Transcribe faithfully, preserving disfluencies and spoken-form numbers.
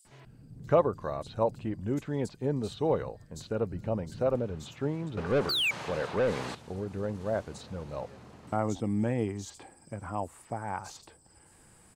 Cover crops help keep nutrients in the soil instead of becoming sediment in streams and rivers when it rains or during rapid snowmelt. I was amazed at how fast